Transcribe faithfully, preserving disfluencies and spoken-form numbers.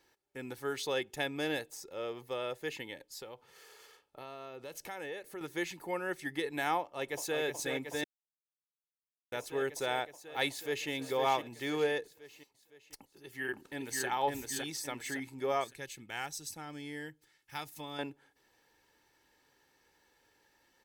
in the first like ten minutes of uh, fishing it. So uh, that's kind of it for the fishing corner. If you're getting out, like I said, like I same like thing. That's where it's at. Ice fishing, go out and do it. If you're in the south, in the east, I'm sure you can go out and catch some bass this time of year. Have fun.